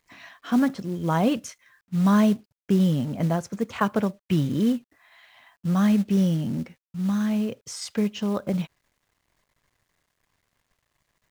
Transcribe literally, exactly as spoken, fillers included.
how much light my being, and that's with a capital B, my being, my spiritual and